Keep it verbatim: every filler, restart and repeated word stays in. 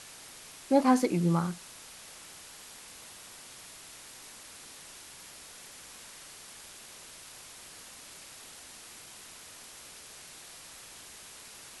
那它是鱼吗？